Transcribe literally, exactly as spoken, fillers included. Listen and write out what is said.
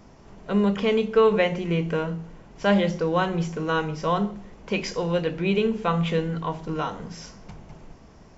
A mechanical ventilator, such as the one Mister Lam is on, takes over the breathing function of the lungs.